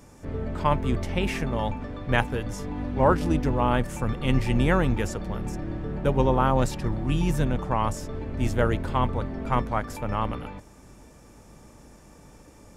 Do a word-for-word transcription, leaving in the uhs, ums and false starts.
computational methods largely derived from engineering disciplines that will allow us to reason across these very complex, complex phenomena.